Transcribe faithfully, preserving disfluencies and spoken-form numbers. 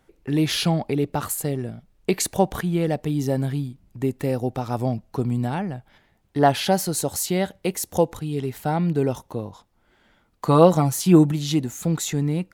Les champs et les parcelles expropriaient la paysannerie des terres auparavant communales. La chasse aux sorcières expropriait les femmes de leur corps. Corps ainsi obligés de fonctionner